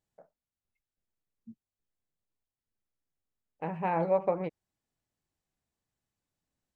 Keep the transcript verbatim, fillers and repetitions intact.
Ajá, algo familiar.